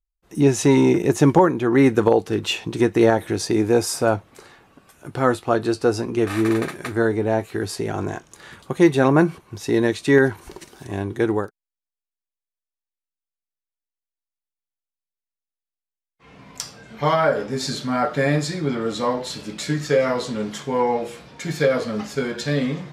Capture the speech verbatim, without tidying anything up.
You see, it's important to read the voltage to get the accuracy. This uh, power supply just doesn't give you very good accuracy on that. Okay, gentlemen, see you next year, and good work. Hi, this is Mark Danzy with the results of the two thousand twelve two thousand thirteen